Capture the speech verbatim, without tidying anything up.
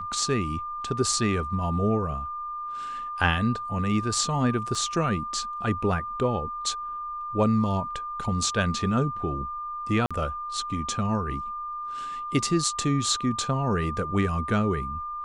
Sea to the Sea of Marmora, and on either side of the strait a black dot, one marked Constantinople, the other Scutari. It is to Scutari that we are going,